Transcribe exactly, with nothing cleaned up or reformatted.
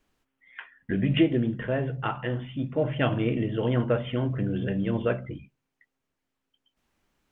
Le budget deux mille treize a ainsi confirmé les orientations que nous avions actées.